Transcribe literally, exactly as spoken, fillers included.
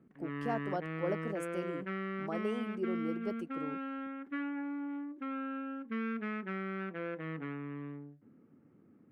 ಕುಖ್ಯಾತವಾದ ಕೊಳಕು ರಸ್ತೆಲಿ ಮನೆ ಇಲ್ದಿರೋ ನಿರ್ಗತಿಕರು,